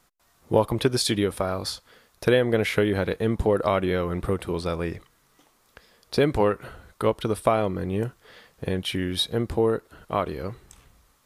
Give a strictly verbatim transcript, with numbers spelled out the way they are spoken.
Welcome to the Studio Files. Today I'm going to show you how to import audio in Pro Tools L E. To import, go up to the File menu and choose Import Audio.